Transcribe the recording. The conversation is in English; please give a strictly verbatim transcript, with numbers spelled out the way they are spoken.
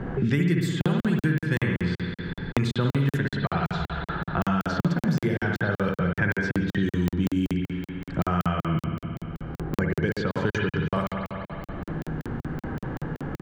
they did so many good things in so many different spots. Uh, sometimes the Avs have a, a tendency to be um, like a bit selfish with the puck.